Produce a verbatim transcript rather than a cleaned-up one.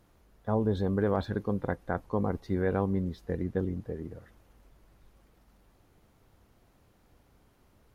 Al desembre va ser contractat com a arxiver al Ministeri de l'Interior.